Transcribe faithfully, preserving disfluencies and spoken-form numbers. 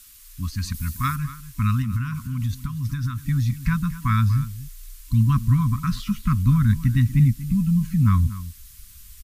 Você se prepara para lembrar onde estão os desafios de cada fase, com uma prova assustadora que define tudo no final.